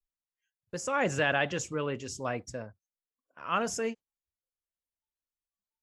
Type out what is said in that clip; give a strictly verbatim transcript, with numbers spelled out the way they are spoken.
Besides that, I just really just like to honestly